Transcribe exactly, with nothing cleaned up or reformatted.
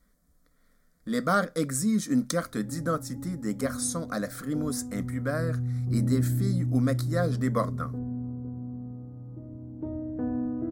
Les bars exigent une carte d'identité des garçons à la frimousse impubère et des filles au maquillage débordant.